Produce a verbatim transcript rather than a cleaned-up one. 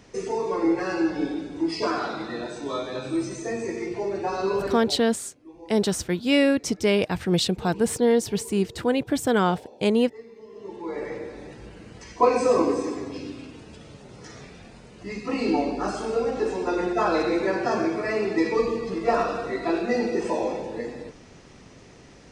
Conscious. And just for you, today Affirmation Pod listeners receive twenty percent off any of Il primo, assolutamente fondamentale, che in realtà riprende poi tutti gli altri, talmente forte